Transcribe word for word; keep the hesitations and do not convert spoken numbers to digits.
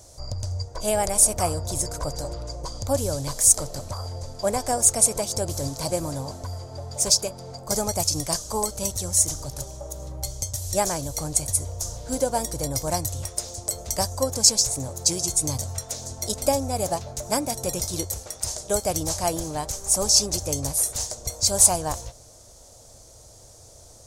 平和な世界を築くこと、ポリオをなくすこと、お腹を空かせた人々に食べ物を、そして子どもたちに学校を提供すること、病の根絶、フードバンクでのボランティア、学校図書室の充実など、一体になれば何だってできる。ロータリーの会員はそう信じています。詳細は